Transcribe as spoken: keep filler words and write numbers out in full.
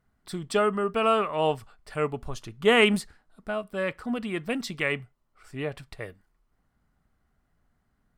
to Joe Mirabello of Terrible Posture Games about their comedy adventure game, three out of ten.